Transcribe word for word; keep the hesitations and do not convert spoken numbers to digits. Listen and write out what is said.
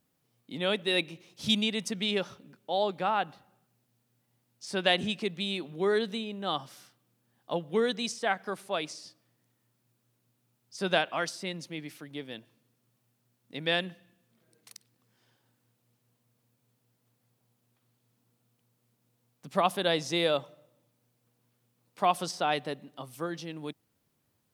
You know, like he needed to be all God so that he could be worthy enough, a worthy sacrifice, so that our sins may be forgiven. Amen? The prophet Isaiah prophesied that a virgin would